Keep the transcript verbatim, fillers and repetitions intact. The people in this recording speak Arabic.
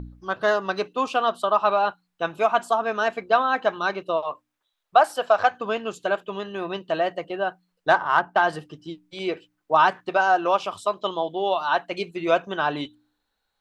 ما ك... ما جبتوش انا بصراحه بقى، كان في واحد صاحبي معايا في الجامعه كان معاه جيتار، بس فاخدته منه، استلفته منه يومين ثلاثه كده. لا قعدت اعزف كتير، وقعدت بقى اللي هو شخصنت الموضوع، قعدت اجيب فيديوهات من عليه.